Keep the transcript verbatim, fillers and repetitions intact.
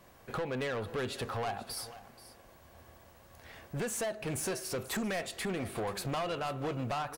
Narrows bridge to collapse. This set consists of two matched tuning forks mounted on wooden boxes.